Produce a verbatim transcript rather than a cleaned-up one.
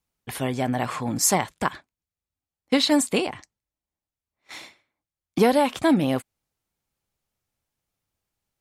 för generation Z. Hur känns det? Jag räknar med att